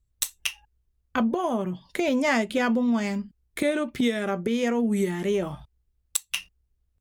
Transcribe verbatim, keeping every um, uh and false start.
Aboro kï ïnya kï abongwën kelo pyerabïrö wie arïö.